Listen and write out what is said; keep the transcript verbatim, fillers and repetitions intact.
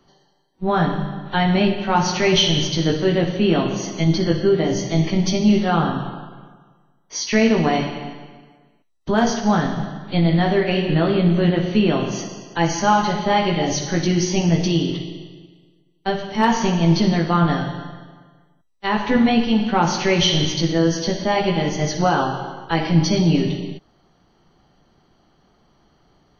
one. I made prostrations to the Buddha fields and to the Buddhas and continued on. Straightaway. Blessed One, in another eight million Buddha fields, I saw Tathagatas producing the deed of passing into nirvana. After making prostrations to those Tathagatas as well, I continued.